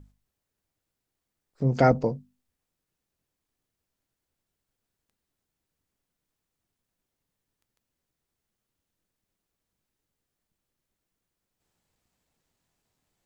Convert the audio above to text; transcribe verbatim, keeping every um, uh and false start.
Un capo.